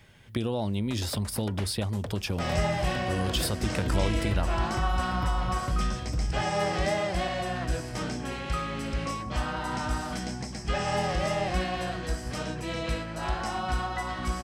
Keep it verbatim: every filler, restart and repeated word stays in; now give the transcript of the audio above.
Inšpiroval nimi, že som chcel dosiahnuť to, čo, čo sa týka kvality rapu.